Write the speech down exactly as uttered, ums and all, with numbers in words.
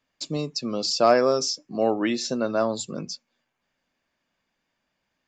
me to Mozilla's more recent announcement.